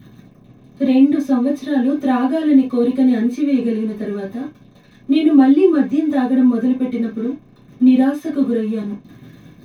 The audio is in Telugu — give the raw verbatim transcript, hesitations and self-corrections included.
రెండు సంవత్సరాలు త్రాగాలనే కోరికని అణచివేయగలిగిన తరువాత నేను మళ్ళీ మద్యం తాగడం మొదలుపెట్టినప్పుడు నిరాశకు గురయ్యాను.